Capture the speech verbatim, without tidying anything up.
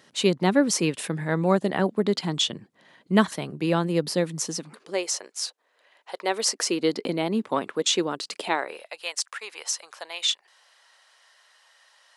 She had never received from her more than outward attention, nothing beyond the observances of complaisance, had never succeeded in any point which she wanted to carry against previous inclination.